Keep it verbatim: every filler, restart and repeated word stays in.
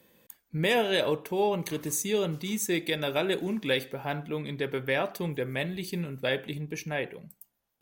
Mehrere Autoren kritisieren diese generelle Ungleichbehandlung in der Bewertung der männlichen und weiblichen Beschneidung.